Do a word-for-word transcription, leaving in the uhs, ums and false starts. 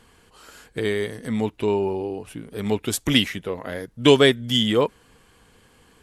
è, è, molto, è molto esplicito. Eh, dov'è Dio?